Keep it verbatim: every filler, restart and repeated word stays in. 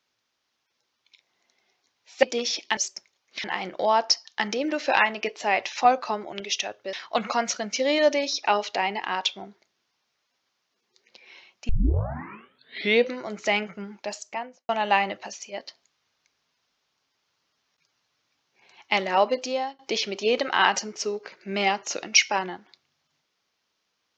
Setze dich an einen Ort, an dem du für einige Zeit vollkommen ungestört bist, und konzentriere dich auf deine Atmung. Die Heben und Senken, das ganz von alleine passiert. Erlaube dir, dich mit jedem Atemzug mehr zu entspannen.